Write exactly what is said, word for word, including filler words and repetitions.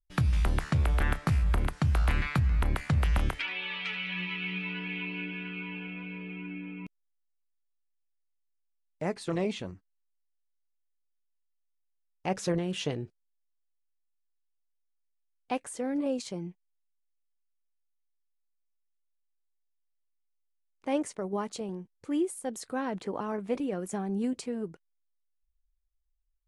Externation. Externation. Externation. Thanks for watching. Please subscribe to our videos on YouTube.